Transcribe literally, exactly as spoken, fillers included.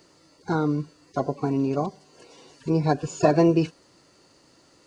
um, double pointed needle, and you have the seven before.